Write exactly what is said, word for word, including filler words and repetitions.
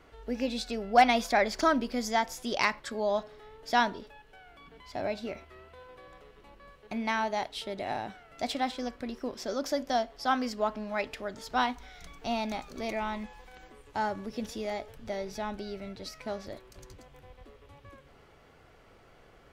we could just do when I start as clone because that's the actual zombie. So right here. And now that should uh, that should actually look pretty cool. So it looks like the zombie's walking right toward the spy, and later on um, we can see that the zombie even just kills it.